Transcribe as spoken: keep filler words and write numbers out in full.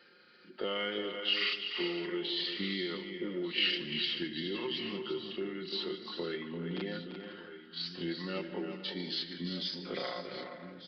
считает, что Россия очень серьезно готовится к войне с тремя балтийскими странами.